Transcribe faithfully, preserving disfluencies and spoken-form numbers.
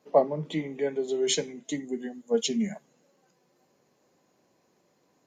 Pamunkey Indian Reservation in King William, Virginia.